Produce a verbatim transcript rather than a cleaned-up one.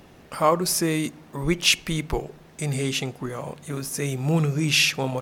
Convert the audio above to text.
How to say rich people in Haitian Creole? You would say moun riche one more